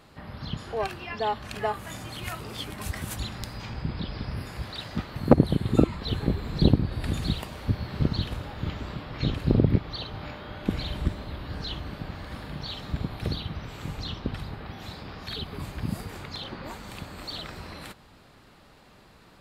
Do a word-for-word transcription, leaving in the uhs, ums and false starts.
О, да, да. Еще так.